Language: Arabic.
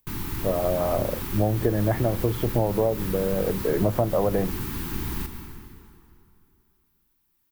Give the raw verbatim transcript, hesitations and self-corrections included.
فممكن ان احنا نخش في موضوع ال- ال- مثلا الاولاني.